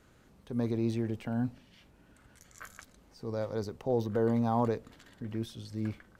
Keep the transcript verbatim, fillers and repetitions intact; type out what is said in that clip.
to make it easier to turn. So that as it pulls the bearing out, it reduces the